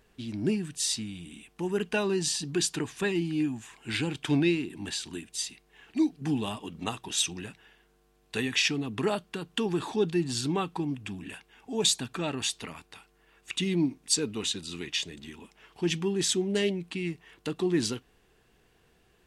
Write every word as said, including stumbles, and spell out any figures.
й нивці повертались без трофеїв жартуни-мисливці. Ну, була одна косуля. Та якщо на брата, то виходить з маком дуля. Ось така розтрата. Втім, це досить звичне діло. Хоч були сумненькі, та коли за